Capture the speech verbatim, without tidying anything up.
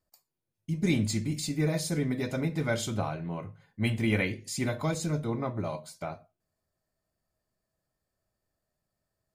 I principi si diressero immediatamente verso Dalmor, mentre i re si raccolsero attorno a Blogstad.